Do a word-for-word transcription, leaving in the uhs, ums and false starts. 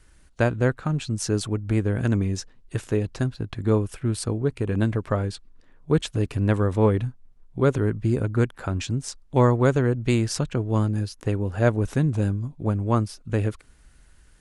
that their consciences would be their enemies if they attempted to go through so wicked an enterprise, which they can never avoid, whether it be a good conscience, or whether it be such a one as they will have within them when once they have